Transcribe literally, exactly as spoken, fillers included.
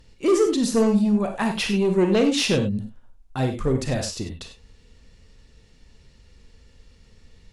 Isn't as though you were actually a relation, I protested.